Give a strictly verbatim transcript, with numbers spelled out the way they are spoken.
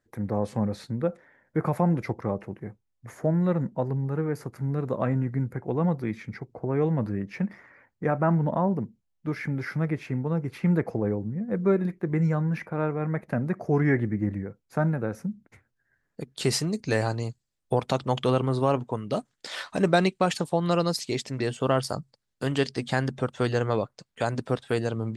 ettim daha sonrasında ve kafam da çok rahat oluyor. Bu fonların alımları ve satımları da aynı gün pek olamadığı için, çok kolay olmadığı için ya ben bunu aldım. Dur şimdi şuna geçeyim, buna geçeyim de kolay olmuyor. E böylelikle beni yanlış karar vermekten de koruyor gibi geliyor. Sen ne dersin? E, Kesinlikle yani ortak noktalarımız var bu konuda. Hani ben ilk başta fonlara nasıl geçtim diye sorarsan öncelikle kendi portföylerime baktım. Kendi portföylerimin